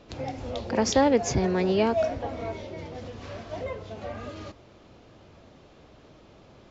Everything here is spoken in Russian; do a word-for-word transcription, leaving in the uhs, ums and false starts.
красавица и маньяк